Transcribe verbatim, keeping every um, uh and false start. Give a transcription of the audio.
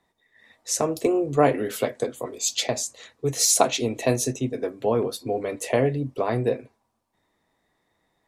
Something bright reflected from his chest with such intensity that the boy was momentarily blinded.